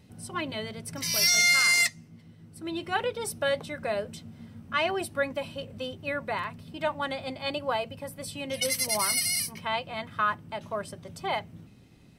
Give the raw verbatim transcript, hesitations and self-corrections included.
so I know that it's completely high. So when you go to disbud your goat, I always bring the, the ear back. You don't want it in any way because this unit is warm, okay, and hot, of course, at the tip.